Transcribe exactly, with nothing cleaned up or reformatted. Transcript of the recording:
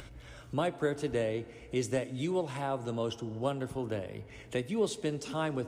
My prayer today is that you will have the most wonderful day, that you will spend time with